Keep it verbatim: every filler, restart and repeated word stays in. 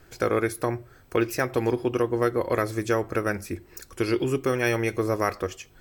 terrorystom, policjantom ruchu drogowego oraz Wydziału Prewencji, którzy uzupełniają jego zawartość.